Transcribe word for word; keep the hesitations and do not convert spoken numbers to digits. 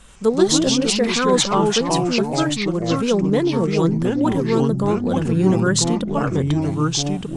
The list of Mister Howe's offerings from the first would reveal many a one that would have run the gauntlet of a university department.